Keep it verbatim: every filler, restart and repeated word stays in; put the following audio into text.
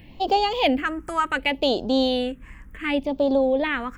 นี่ก็ยังเห็นทำตัวปกติดีใครจะไปรู้ล่ะว่า